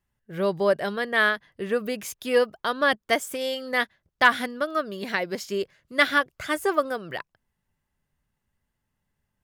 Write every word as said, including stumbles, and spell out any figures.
Robot ꯑꯃꯅ Rubik's cube ꯑꯃ ꯇꯁꯦꯡꯅ ꯇꯥꯍꯟꯕ ꯉꯝꯃꯤ ꯍꯥꯏꯕꯁꯤ ꯅꯍꯥꯛ ꯊꯥꯖꯕ ꯉꯝꯕ꯭ꯔꯥ?